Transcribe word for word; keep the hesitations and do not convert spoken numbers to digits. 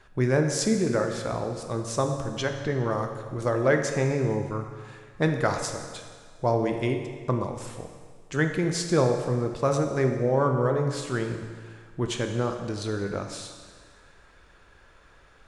We then seated ourselves on some projecting rock with our legs hanging over and gossiped while we ate a mouthful, drinking still from the pleasantly warm running stream which had not deserted us.